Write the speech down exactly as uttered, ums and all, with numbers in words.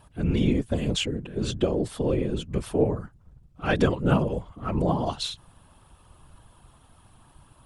And the youth answered as dolefully as before, "I don't know. I'm lost."